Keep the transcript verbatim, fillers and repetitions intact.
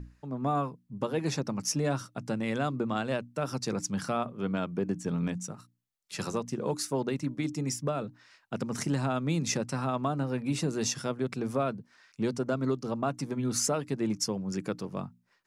הוא אמר, ברגע שאתה מצליח, אתה נעלם במעלה התחת של עצמך ומאבד את זה לנצח. כשחזרתי לאוקספורד הייתי בלתי נסבל. אתה מתחיל להאמין שאתה האמן הרגיש הזה שחייב להיות לבד, להיות אדם מלא דרמטי ומיוסר כדי ליצור מוזיקה טובה.